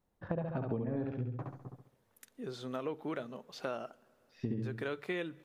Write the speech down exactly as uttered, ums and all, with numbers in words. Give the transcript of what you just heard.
a ponerlo. Y eso es una locura, ¿no? O sea, sí. Yo creo que el